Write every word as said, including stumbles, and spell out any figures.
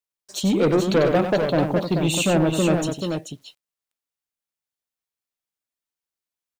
Tarski est l'auteur d'importantes contributions en mathématiques.